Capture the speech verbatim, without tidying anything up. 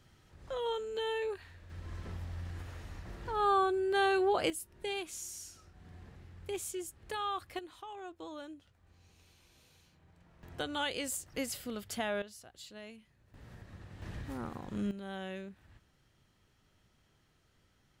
Oh no. Oh no, what is this? This is dark and horrible, and the night is, is full of terrors, actually. Oh no.